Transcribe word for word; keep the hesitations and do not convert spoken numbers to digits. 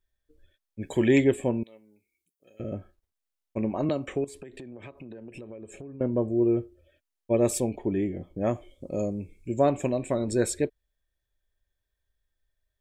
ein Kollege von, äh, von einem anderen Prospect, den wir hatten, der mittlerweile Full-Member wurde, war das so ein Kollege. Ja? Ähm, wir waren von Anfang an sehr skeptisch.